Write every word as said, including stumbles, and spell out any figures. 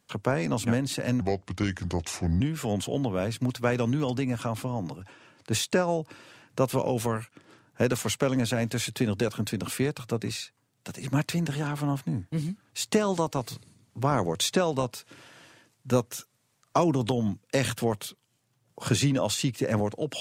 en als ja. mensen. En wat betekent dat voor nu voor ons onderwijs? Moeten wij dan nu al dingen gaan veranderen? Dus stel dat we over, he, de voorspellingen zijn tussen twintig dertig en twintig veertig, dat is, dat is maar twintig jaar vanaf nu. Mm-hmm. Stel dat dat waar wordt. Stel dat, dat ouderdom echt wordt gezien als ziekte en wordt